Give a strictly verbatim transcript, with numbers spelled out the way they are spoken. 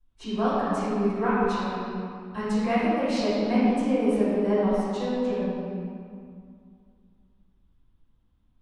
She welcomed him with rapture, and together they shed many tears over their lost children.